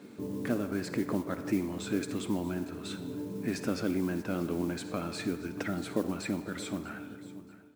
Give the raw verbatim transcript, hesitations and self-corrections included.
Cada vez que compartimos estos momentos, estás alimentando un espacio de transformación personal.